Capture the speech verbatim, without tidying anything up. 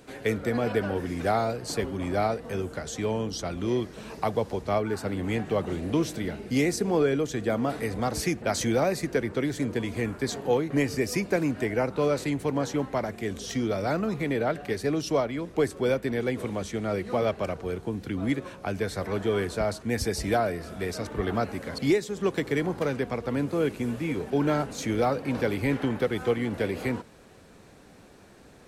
en temas de movilidad, seguridad, educación, salud, agua potable, saneamiento, agroindustria. Y ese modelo se llama Smart City. Las ciudades y territorios inteligentes hoy necesitan integrar toda esa información para que el ciudadano en general, que es el usuario, pues pueda tener la información adecuada para poder contribuir al desarrollo de esas necesidades, de esas problemáticas. Y eso es lo que queremos para el departamento del Quindío, una ciudad inteligente, un territorio inteligente.